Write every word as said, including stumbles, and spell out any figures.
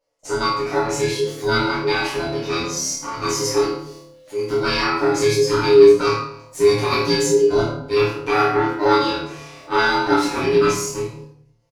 to let the conversation flow natural, because uh, this is kind of the, the way our conversation's going with the, to kind of give some people a bit of background on you. Uh, I'll just kind of give us